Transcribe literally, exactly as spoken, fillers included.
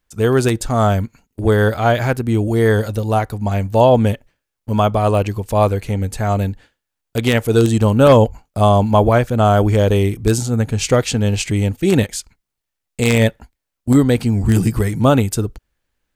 There was a time where I had to be aware of the lack of my involvement when my biological father came in town. And again, for those of you who don't know, um, my wife and I, we had a business in the construction industry in Phoenix, and we were making really great money to the